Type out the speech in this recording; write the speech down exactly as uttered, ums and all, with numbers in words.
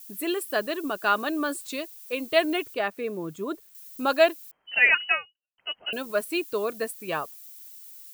ضِلعہٕ صدر مقامن منٛز چھِ انٹرنٮ۪ٹ کیفے موٗجوٗد، مگر وصیح طور دٔستیاب۔